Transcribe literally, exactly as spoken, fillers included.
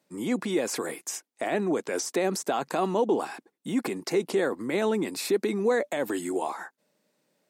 U P S rates. And with the Stamps dot com mobile app, you can take care of mailing and shipping wherever you are.